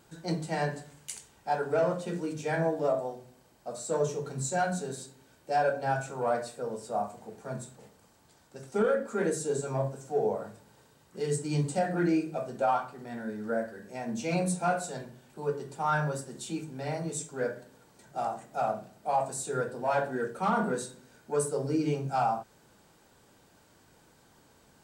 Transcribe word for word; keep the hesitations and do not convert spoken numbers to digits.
intent at a relatively general level of social consensus, that of natural rights philosophical principle. The third criticism of the four is the integrity of the documentary record. And James Hudson, who at the time was the chief manuscript uh, uh, officer at the Library of Congress, was the leading uh,